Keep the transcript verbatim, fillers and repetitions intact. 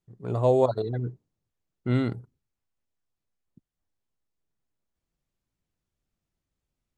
اللي هو يعمل. امم.